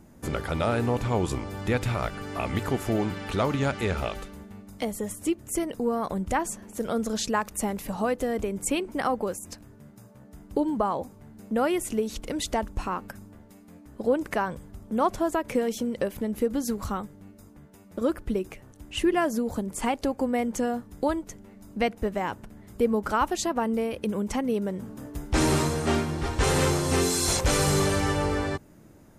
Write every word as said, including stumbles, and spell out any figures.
Von der Kanal Nordhausen, der Tag. Am Mikrofon Claudia Erhardt. Es ist siebzehn Uhr und das sind unsere Schlagzeilen für heute, den zehnten August. Umbau. Neues Licht im Stadtpark. Rundgang. Nordhäuser Kirchen öffnen für Besucher. Rückblick. Schüler suchen Zeitdokumente und Wettbewerb. Demografischer Wandel in Unternehmen.